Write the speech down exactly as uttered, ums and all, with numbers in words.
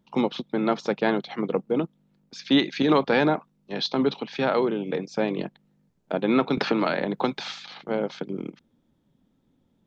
تكون مبسوط من نفسك يعني وتحمد ربنا. بس في في نقطة هنا يعني الشيطان بيدخل فيها قوي للإنسان يعني. لأن أنا كنت في الم... يعني كنت في في ال-